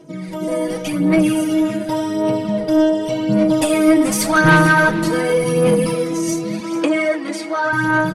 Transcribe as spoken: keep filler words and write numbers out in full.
Look at me in this wild place, in this wild